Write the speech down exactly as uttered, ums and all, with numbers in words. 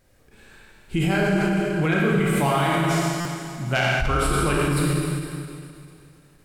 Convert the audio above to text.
he has, whenever he finds that person, like,